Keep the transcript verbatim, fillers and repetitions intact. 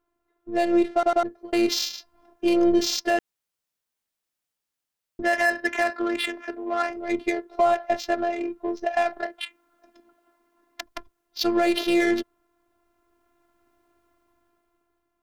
Then we found a place in the study that has the calculation for the line right here. Plot S M A equals the average. So right here